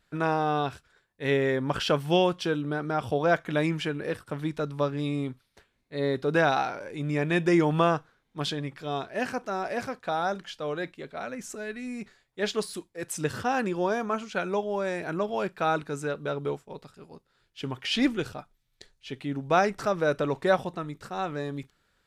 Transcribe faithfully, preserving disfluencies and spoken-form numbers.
תנ"ך, מחשבות של מאחורי הקלעים של איך חווית הדברים, אתה יודע, ענייני דיומה, מה שנקרא, איך אתה, איך הקהל כשאתה עולה, כי הקהל הישראלי, יש לו, אצלך אני רואה משהו שאני לא רואה, אני לא רואה קהל כזה בהרבה הופעות אחרות, שמקשיב לך, שכאילו בא איתך ואתה לוקח אותם איתך, והם